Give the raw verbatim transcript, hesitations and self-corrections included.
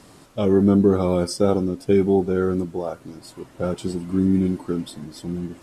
I remember how I sat on the table there in the blackness, with patches of green and crimson swimming before me.